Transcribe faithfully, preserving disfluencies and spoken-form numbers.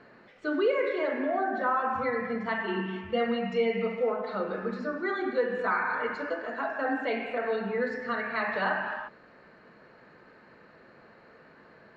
So we actually have more jobs here in Kentucky than we did before COVID, which is a really good sign. It took some states several years to kind of catch up.